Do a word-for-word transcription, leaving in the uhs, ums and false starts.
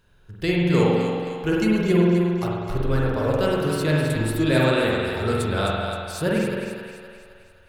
దీంట్లో ప్రతి ఉదయం అద్భుతమైన పర్వతాల దృశ్యాన్ని చూస్తూ లేవాలనే ఆలోచన సరి